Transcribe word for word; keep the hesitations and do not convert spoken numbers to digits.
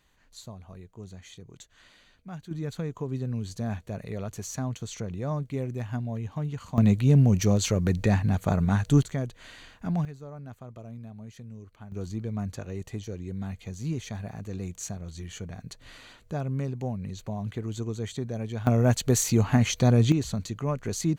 سالهای گذشته بود. محدودیت‌های کووید نوزده در ایالت ساوت استرالیا گرد همایی‌های خانگی مجاز را به ده نفر محدود کرد، اما هزاران نفر برای نمایش نورپردازی به منطقه تجاری مرکزی شهر ادلید سرازیر شدند. در ملبورن نیز با آنکه روز گذشته درجه حرارت به سی و هشت درجه سانتیگراد رسید،